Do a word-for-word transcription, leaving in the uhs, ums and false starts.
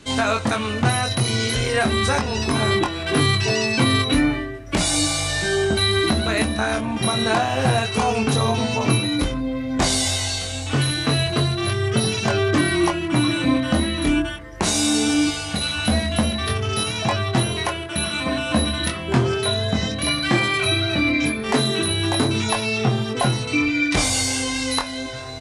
เราทำหน้าที่รับสั่งไปตามปัญหาของจอมพล